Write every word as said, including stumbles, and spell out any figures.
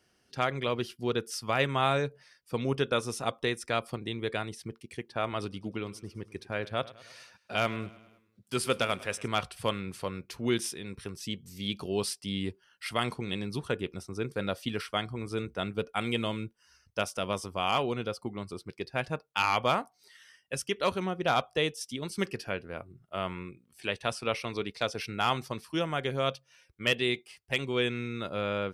Tagen, glaube ich, wurde zweimal vermutet, dass es Updates gab, von denen wir gar nichts mitgekriegt haben, also die Google uns nicht mitgeteilt hat. Ähm, das wird daran festgemacht von, von Tools im Prinzip, wie groß die Schwankungen in den Suchergebnissen sind. Wenn da viele Schwankungen sind, dann wird angenommen, dass da was war, ohne dass Google uns das mitgeteilt hat. Aber es gibt auch immer wieder Updates, die uns mitgeteilt werden. Ähm, vielleicht hast du da schon so die klassischen Namen von früher mal gehört. Medic, Penguin, äh,